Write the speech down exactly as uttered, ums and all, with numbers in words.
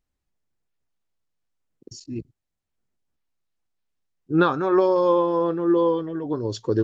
Sì. No, non lo, non lo- non lo conosco, devo